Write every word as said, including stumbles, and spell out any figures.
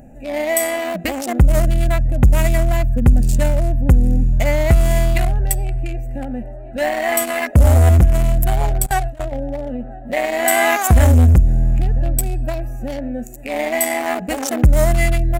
Yeah, bitch, I'm loaded. I could buy your life in my showroom. Hey, your money keeps coming back. Oh, don't I don't want it next time. Hit the reverse and the scale. Bitch, I'm loaded. Ain't no